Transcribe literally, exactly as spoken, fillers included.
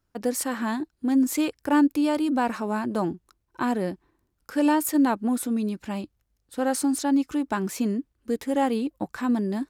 हादोरसाहा मोनसे क्रान्तियारि बारहावा दं आरो खोला सोनाब मौसुमिनिफ्राय सरासनस्रानिख्रुइ बांसिन बोथोरारि अखा मोननो हायो।